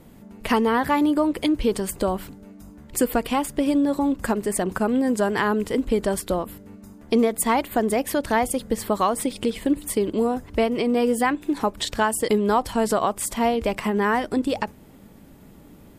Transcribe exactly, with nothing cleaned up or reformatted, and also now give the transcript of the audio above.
Kanalreinigung in Petersdorf. Zu Verkehrsbehinderung kommt es am kommenden Sonnabend in Petersdorf. In der Zeit von sechs Uhr dreißig bis voraussichtlich fünfzehn Uhr werden in der gesamten Hauptstraße im Nordhäuser Ortsteil der Kanal und die Ab